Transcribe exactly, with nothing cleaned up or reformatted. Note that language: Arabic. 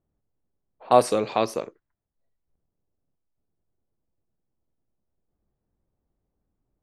حصل حصل.